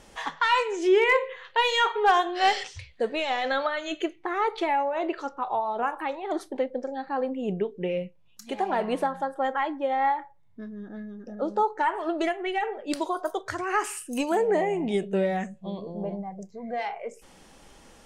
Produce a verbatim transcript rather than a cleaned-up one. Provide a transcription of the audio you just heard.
Anjir, banyak banget. Tapi ya namanya kita cewek di kota orang, kayaknya harus pintar-pintar ngakalin hidup deh. Kita nggak yeah. bisa flat-flat aja. Mm-hmm. Lu tau kan, lu bilang tadi kan ibu kota tuh keras, gimana yeah. gitu ya. Mm-hmm. Benar juga.